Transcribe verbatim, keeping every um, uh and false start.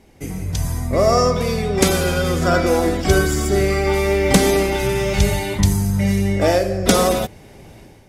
All the words I don't just say and